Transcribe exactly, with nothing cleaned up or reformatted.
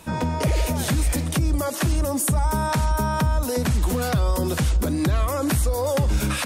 Used to keep my feet on solid ground, but now I'm so